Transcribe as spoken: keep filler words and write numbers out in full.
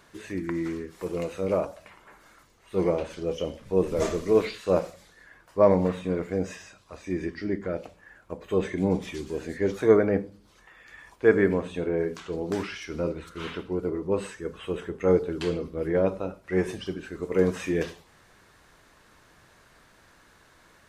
i podobno rad. Stoga srdačan pozdrav i dobrodošlica. Vama Monsignor Efendis Asizi Čulikar, apostolski nuncij u Bosni i Hercegovini, tebi, Monsignore Tomo Vušiću, nadbiskup metropolita Bosanski, apostolski upravitelj Vojnog marijata, predsjedniče biskupske konferencije,